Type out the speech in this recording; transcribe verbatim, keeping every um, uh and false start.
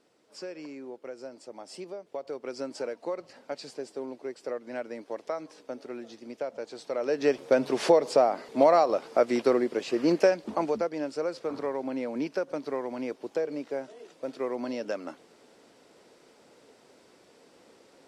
țării o prezență masivă, poate o prezență record. Acesta este un lucru extraordinar de important pentru legitimitatea acestor alegeri, pentru forța morală a viitorului președinte. Am votat, bineînțeles, pentru o Românie unită, pentru o Românie puternică, pentru o Românie demnă.